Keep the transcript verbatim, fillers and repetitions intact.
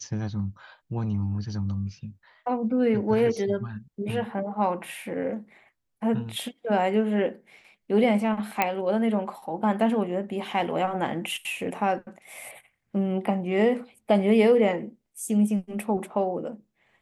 吃那种蜗牛这种东西，哦，对，就不太我也觉得习惯。不是嗯很好吃，它嗯，吃起来就是有点像海螺的那种口感，但是我觉得比海螺要难吃。它，嗯，感觉感觉也有点腥腥臭臭的。